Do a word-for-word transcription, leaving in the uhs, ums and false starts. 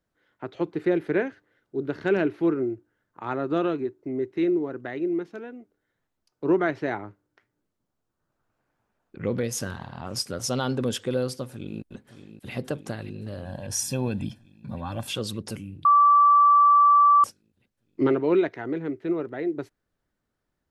هتحط فيها الفراخ وتدخلها الفرن على درجة مئتين وأربعين مثلا ربع ساعة. ربع ساعة؟ اصل أصل انا عندي مشكلة يا اسطى في ال- في الحتة بتاع ال- السوا دي، ما بعرفش اظبط ال... ما انا بقول لك اعملها مئتين وأربعين بس